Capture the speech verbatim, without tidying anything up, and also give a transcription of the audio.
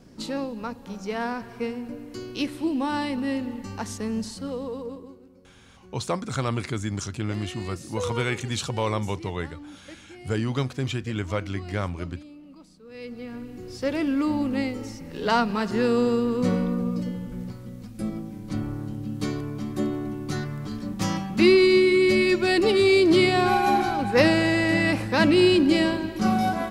Mucho maquillaje y fuma en el ascensor. או סתם בתחנה המרכזית מחכים למישהו, והוא החבר היחידי שלך בעולם באותו רגע. והיו גם קטעים שהייתי לבד לגמרי. Ser el lunes la mayor. Vive niña, deja niña,